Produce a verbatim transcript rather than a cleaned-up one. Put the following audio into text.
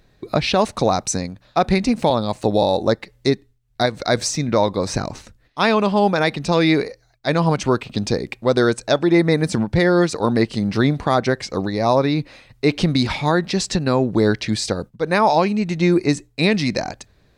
a shelf collapsing, a painting falling off the wall. Like it, I've I've seen it all go south. I own a home, and I can tell you, I know how much work it can take. Whether it's everyday maintenance and repairs or making dream projects a reality, it can be hard just to know where to start. But now all you need to do is Angie that.